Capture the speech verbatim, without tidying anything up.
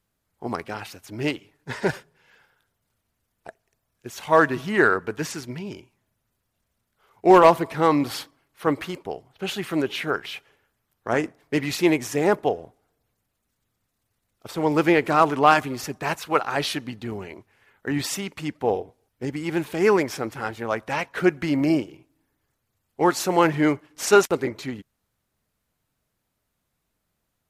Oh my gosh, that's me. It's hard to hear, but this is me. Or it often comes from people, especially from the church, right? Maybe you see an example of someone living a godly life and you said, that's what I should be doing. Or you see people maybe even failing sometimes. You're like, that could be me. Or it's someone who says something to you.